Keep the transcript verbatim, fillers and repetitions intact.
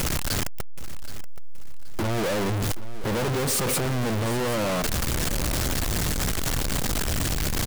أيوة أيوة. وبرضه يسطا الفيلم اللي هو